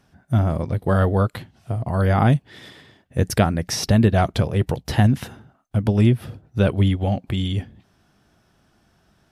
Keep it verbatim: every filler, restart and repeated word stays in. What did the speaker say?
uh, like where I work, uh, R E I, it's gotten extended out till April tenth, I believe, that we won't be